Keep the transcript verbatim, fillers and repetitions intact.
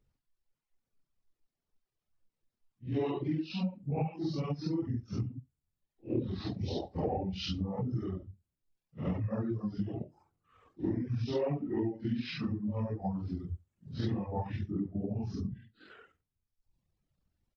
Ya geçen Marka Center'a gittim. O da çok uzakta almışım ben de. Yani her yerde yok. Böyle güzel, e, değişik ürünler vardı. Genel marketleri olmasın.